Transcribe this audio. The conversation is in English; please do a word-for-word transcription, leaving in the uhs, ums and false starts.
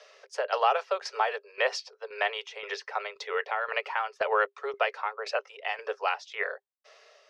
said a lot of folks might have missed the many changes coming to retirement accounts that were approved by Congress at the end of last year.